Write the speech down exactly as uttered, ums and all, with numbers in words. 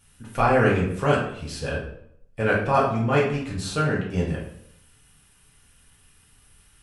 firing in front," he said, "and I thought you might be concerned in it."